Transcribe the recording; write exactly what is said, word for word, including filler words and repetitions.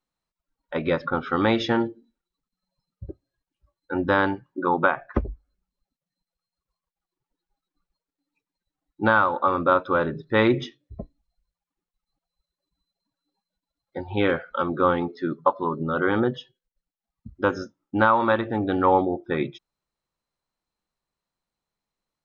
I get confirmation and then go back. Now I'm about to edit the page, and here I'm going to upload another image. That's now I'm editing the normal page.